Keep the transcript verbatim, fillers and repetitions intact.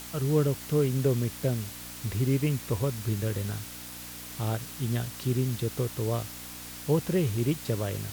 ᱨᱩᱣᱟᱹᱲ ᱚᱠᱛᱚ ᱤᱧ ᱫᱚ ᱢᱤᱫᱴᱟᱝ ᱫᱷᱤᱨᱤ ᱨᱮᱧ ᱛᱚᱦᱚᱫ ᱵᱷᱤᱸᱫᱟᱹᱲ ᱮᱱᱟ ᱟᱨ ᱤᱧᱟᱹᱜ ᱠᱤᱨᱤᱧ ᱡᱚᱛᱚ ᱛᱚᱣᱟ ᱚᱛᱨᱮ ᱦᱤᱨᱤᱡ ᱪᱟᱵᱟᱭᱮᱱᱟ ᱾